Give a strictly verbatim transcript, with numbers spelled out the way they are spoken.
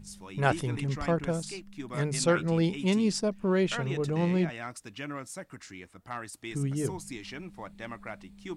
Nothing can part us, and certainly any separation would only I asked the General Secretary of the Paris-based Association for Democratic Cuba